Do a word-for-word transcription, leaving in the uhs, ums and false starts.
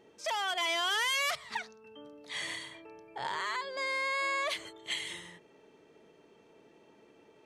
しょうがよあれ